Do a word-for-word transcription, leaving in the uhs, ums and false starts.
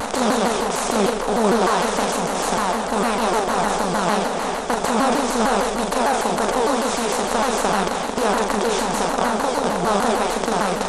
the other conditions of